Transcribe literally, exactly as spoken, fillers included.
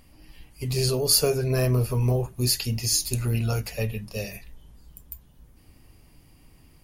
It is also the name of a malt whisky distillery located there.